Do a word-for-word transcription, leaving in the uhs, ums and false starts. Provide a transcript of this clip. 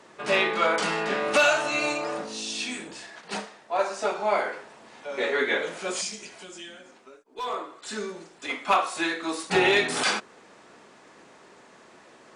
Paper and fuzzy. Shoot. Why is it so hard? Uh, okay, here we go. Fuzzy, fuzzy eyes. One, two, three popsicle sticks.